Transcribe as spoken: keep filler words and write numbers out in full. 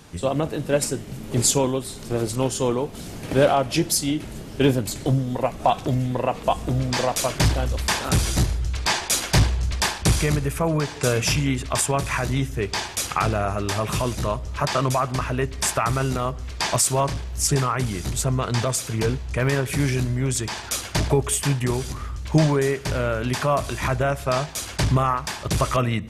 So I'm not interested in solos. There's no solo. There are gypsy rhythms. Um rappa, um rappa, um rappa, this kind of. كان بدي فوت شيء أصوات حديثة على هالخلطة، حتى أنه بعض المحلات استعملنا أصوات صناعية تسمى اندستريال. كمان الفيوجن ميوزك وكوك ستوديو هو لقاء الحداثة مع التقاليد.